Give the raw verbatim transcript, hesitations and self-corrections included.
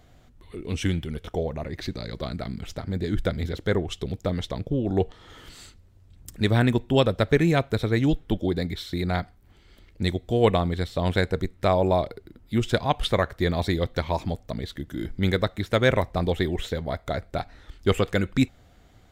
on syntynyt koodariksi tai jotain tämmöistä. Mä en tiedä yhtään, mihin se perustuu, mutta tämmöistä on kuullut. Niin vähän niin kuin tuota, että periaatteessa se juttu kuitenkin siinä niin kuin koodaamisessa on se, että pitää olla just se abstraktien asioiden hahmottamiskyky, minkä takia sitä verrataan tosi usein vaikka, että jos olet käynyt pit-